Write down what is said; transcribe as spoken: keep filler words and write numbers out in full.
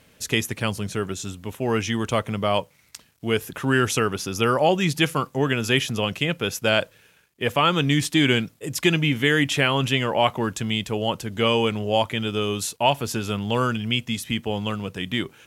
this case, the counseling services. Before, as you were talking about with career services, there are all these different organizations on campus that if I'm a new student, it's going to be very challenging or awkward to me to want to go and walk into those offices and learn and meet these people and learn what they do.